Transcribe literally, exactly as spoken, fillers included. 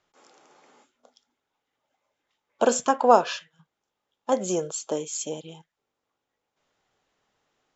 простоквашино одиннадцатая серия